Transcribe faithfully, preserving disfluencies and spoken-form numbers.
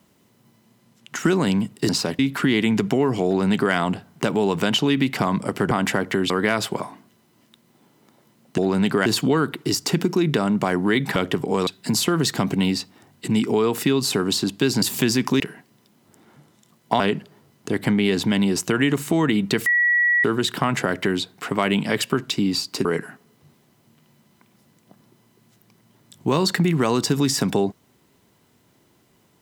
Drilling is creating the borehole in the ground that will eventually become a contractor's or gas well. In the ground. This work is typically done by rig conductive oil and service companies in the oil field services business physically. On-site, there can be as many as thirty to forty different service contractors providing expertise to the operator. Wells can be relatively simple